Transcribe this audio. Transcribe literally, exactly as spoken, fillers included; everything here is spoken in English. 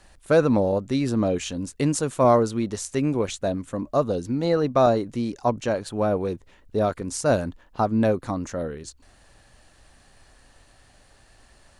Furthermore, these emotions, insofar as we distinguish them from others merely by the objects wherewith they are concerned, have no contraries.